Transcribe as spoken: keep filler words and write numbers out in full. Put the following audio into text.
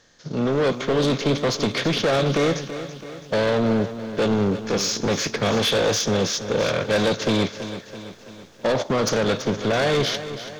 Nur positiv, was die Küche angeht, ähm, denn das mexikanische Essen ist äh, relativ, oftmals relativ leicht,